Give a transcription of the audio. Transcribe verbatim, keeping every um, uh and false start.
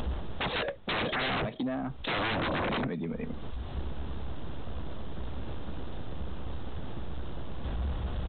la página... Dime, dime, dime.